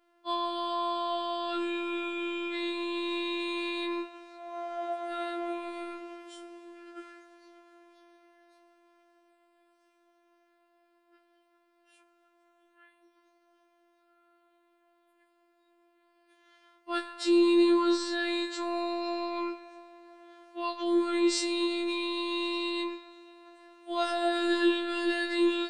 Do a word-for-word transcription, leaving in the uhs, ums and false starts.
والتين والزيتون وطور سينين وهذا البلد